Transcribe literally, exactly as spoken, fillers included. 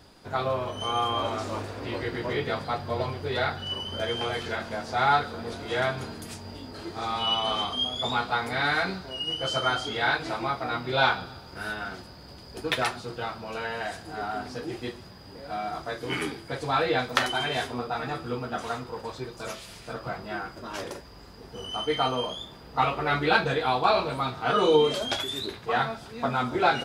Kalau uh, di P B B ada empat kolom itu ya, dari mulai gerak dasar, kemudian uh, kematangan, keserasian, sama penampilan. Nah, itu sudah sudah mulai uh, sedikit uh, apa itu, kecuali yang kematangan ya, kematangannya belum mendapatkan proporsi ter, terbanyak. Gitu. Tapi kalau kalau penampilan dari awal memang harus ya, penampilan